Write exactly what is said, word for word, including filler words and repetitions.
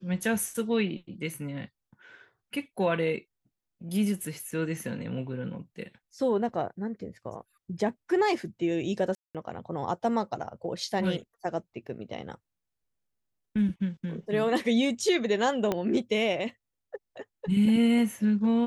めちゃすごいですね。結構あれ、技術必要ですよね、潜るのって。そう、なんか、なんていうんですか。ジャックナイフっていう言い方するのかな、この頭からこう下に下がっていくみたいな。うんうんうんうん、それをなんか YouTube で何度も見て。えー、すご